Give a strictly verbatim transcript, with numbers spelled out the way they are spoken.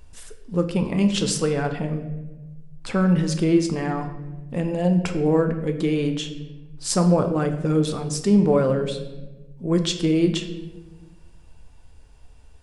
looking anxiously at him, turned his gaze now and then toward a gauge somewhat like those on steam boilers. Which gauge?